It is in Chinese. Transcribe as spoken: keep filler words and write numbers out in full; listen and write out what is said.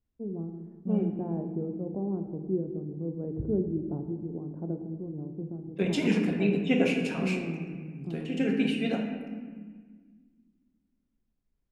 是吗？那你在比如说官网投币的时候，你会不会特意把自己往他的工作描述上去对，这个是肯定的，这个是常识。嗯，对，这这个是必须的。